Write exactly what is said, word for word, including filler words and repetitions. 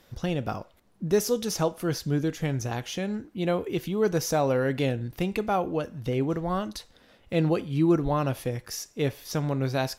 complain about. This will just help for a smoother transaction. You know, if you were the seller, again, think about what they would want and what you would want to fix if someone was asking